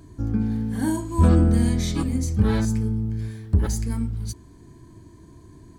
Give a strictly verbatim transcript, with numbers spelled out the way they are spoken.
Ein wunderschönes Astl, Astlam, Astlam.